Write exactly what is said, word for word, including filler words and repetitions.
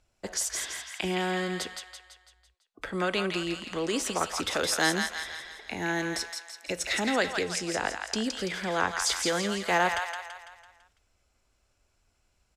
and promoting the release of oxytocin. And it's kind of what gives you that deeply relaxed feeling you get after